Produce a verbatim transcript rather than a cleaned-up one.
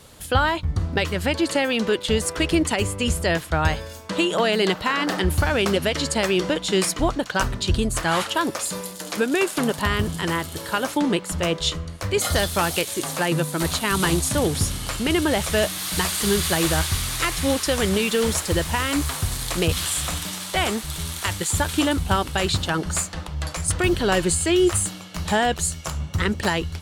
Fly, make the Vegetarian Butcher's quick and tasty stir fry. Heat oil in a pan and throw in the Vegetarian Butcher's What the Cluck chicken-style chunks. Remove from the pan and add the colourful mixed veg. This stir fry gets its flavour from a chow mein sauce. Minimal effort, maximum flavour. Add water and noodles to the pan. Mix. Then add the succulent plant-based chunks. Sprinkle over seeds, herbs and plate.